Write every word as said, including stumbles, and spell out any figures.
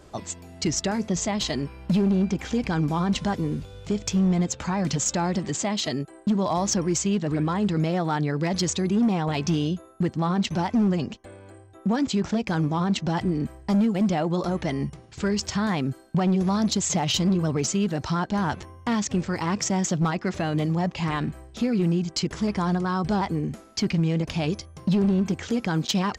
To start the session, you need to click on Launch button. fifteen minutes prior to start of the session, you will also receive a reminder mail on your registered email I D, with Launch button link. Once you click on Launch button, a new window will open. First time, when you launch a session you will receive a pop-up, asking for access of microphone and webcam. Here you need to click on Allow button. To communicate, you need to click on Chat